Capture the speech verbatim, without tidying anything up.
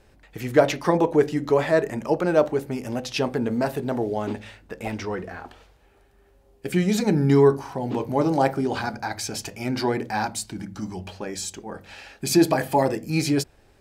If you've got your Chromebook with you, go ahead and open it up with me and let's jump into method number one, the Android app. If you're using a newer Chromebook, more than likely you'll have access to Android apps through the Google Play Store. This is by far the easiest.